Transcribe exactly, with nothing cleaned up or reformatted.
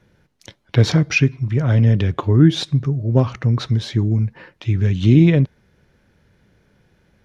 Deshalb schicken wir eine der größten Beobachtungsmissionen, die wir je